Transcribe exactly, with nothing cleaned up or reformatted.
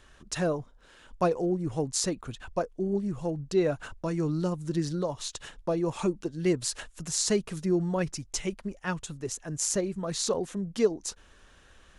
Tell, by all you hold sacred, by all you hold dear, by your love that is lost, by your hope that lives, for the sake of the Almighty, take me out of this and save my soul from guilt.